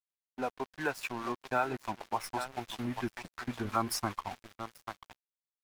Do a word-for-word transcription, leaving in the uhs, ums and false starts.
La population locale est en croissance continue depuis plus de vingt-cinq ans.